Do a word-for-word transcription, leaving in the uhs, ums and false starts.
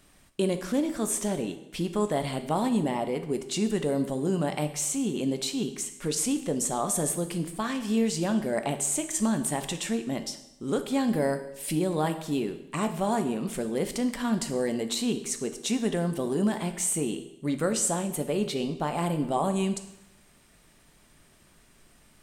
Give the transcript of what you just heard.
In a clinical study, people that had volume added with Juvederm Voluma X C in the cheeks perceived themselves as looking five years younger at six months after treatment. Look younger, feel like you. Add volume for lift and contour in the cheeks with Juvederm Voluma X C. Reverse signs of aging by adding volume